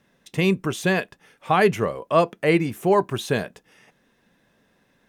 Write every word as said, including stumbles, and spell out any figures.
sixteen percent. Hydro up eighty-four percent.